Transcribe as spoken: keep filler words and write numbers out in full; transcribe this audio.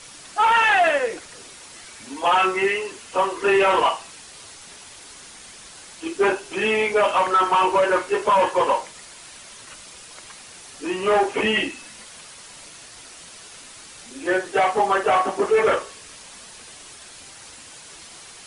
Hey! maa ngi sant yàlla ci bés bii nga xam ne maa ngi koy def ci Paoskoto di ñëw fii ngeen jàpp ma jàpp bu dëgër